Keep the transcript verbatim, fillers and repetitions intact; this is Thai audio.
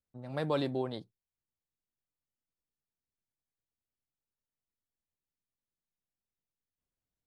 ยังไม่บริบูรณ์อีก